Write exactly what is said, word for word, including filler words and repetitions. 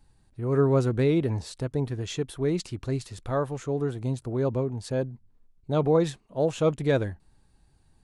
The order was obeyed, and stepping to the ship's waist, he placed his powerful shoulders against the whaleboat and said, "Now, boys, all shove together."